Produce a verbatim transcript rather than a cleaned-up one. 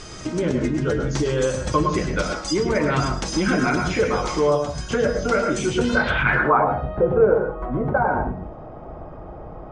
面临着一些风险的，因为呢，你很难确保说，虽然虽然你是生在海外，可是一旦